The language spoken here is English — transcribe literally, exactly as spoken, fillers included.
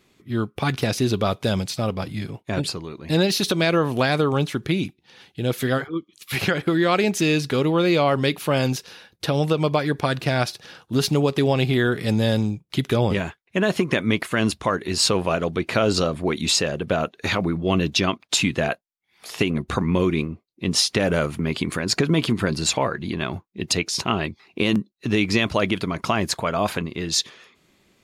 your podcast is about them. It's not about you. Absolutely. And, and then it's just a matter of lather, rinse, repeat. You know, figure out who, figure out who your audience is, go to where they are, make friends, tell them about your podcast, listen to what they want to hear, and then keep going. Yeah. And I think that make friends part is so vital because of what you said about how we want to jump to that thing of promoting instead of making friends, because making friends is hard. You know, it takes time. And the example I give to my clients quite often is